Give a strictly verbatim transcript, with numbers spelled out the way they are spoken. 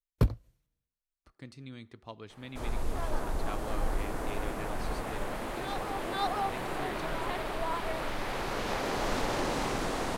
continuing to publish many, many courses on Tableau and data analysis and data visualization. Thank you for your time.